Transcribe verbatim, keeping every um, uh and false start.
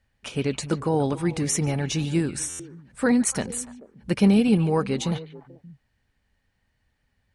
dedicated to the goal of reducing energy use. For instance, the Canadian Mortgage and